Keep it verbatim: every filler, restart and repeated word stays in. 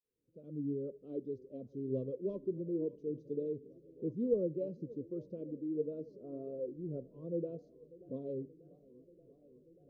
Time of year. I just absolutely love it. Welcome to New Hope Church today. If you are a guest, it's your first time to be with us. Uh, you have honored us by